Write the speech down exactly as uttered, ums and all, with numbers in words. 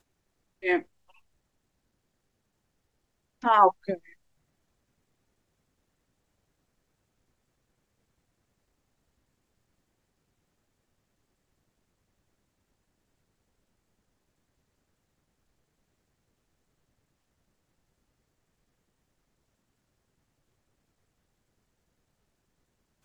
Sì. Ah, ok.